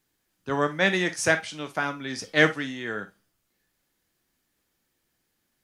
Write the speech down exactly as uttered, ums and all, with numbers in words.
There were many exceptional families every year.